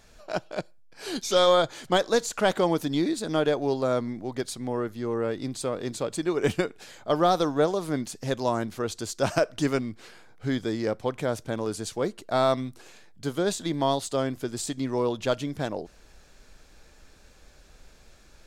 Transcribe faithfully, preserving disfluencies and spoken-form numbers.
So, uh, mate, let's crack on with the news, and no doubt we'll um, we'll get some more of your uh, insight, insights into it. A rather relevant headline for us to start, given who the uh, podcast panel is this week. Um, diversity milestone for the Sydney Royal judging panel.